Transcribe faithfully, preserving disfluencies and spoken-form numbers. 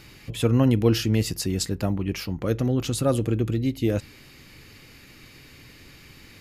Все равно не больше месяца, если там будет шум. Поэтому лучше сразу предупредить и...